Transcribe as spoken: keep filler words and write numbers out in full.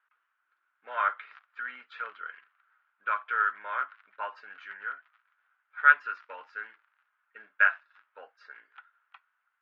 Mark, three children. Doctor Mark Bolton Junior, Francis Bolton, and Beth Bolton.